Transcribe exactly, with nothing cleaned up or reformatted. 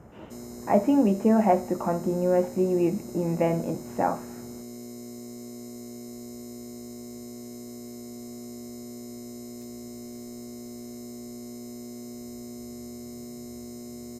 I think retail has to continuously reinvent itself.